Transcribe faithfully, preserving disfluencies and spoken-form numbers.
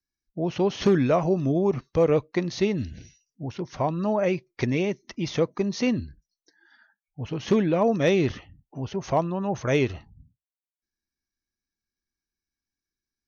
Og så sulla ho mor på røkken sin, og så fann ho ei knet i søkken sin. Og så sulla ho meir, og så fann ho noe fleir.